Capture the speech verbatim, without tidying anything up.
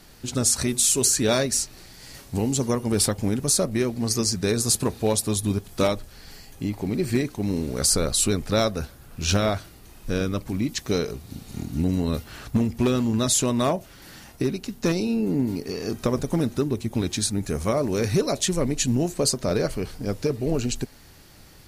nas redes sociais. Vamos agora conversar com ele para saber algumas das ideias, das propostas do deputado e como ele vê, como essa sua entrada já é, na política, numa, num plano nacional, ele que tem, estava é, até comentando aqui com Letícia no intervalo, é relativamente novo para essa tarefa, é até bom a gente ter